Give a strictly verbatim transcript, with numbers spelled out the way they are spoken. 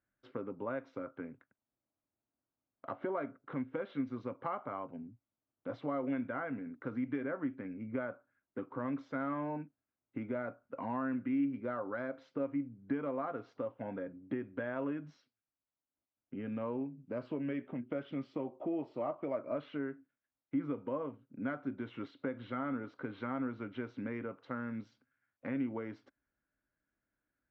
for the blacks, I think. I feel like Confessions is a pop album. That's why it went diamond, because he did everything. He got the crunk sound, he got the R and B, he got rap stuff. He did a lot of stuff on that. Did ballads. You know, that's what made Confessions so cool. So I feel like Usher, he's above, not to disrespect genres, because genres are just made up terms anyways